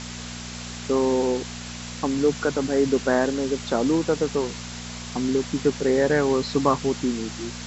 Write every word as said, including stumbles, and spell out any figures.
तो हम लोग का तो भाई दोपहर में जब चालू होता था तो हम लोग की जो प्रेयर है वो सुबह होती नहीं थी।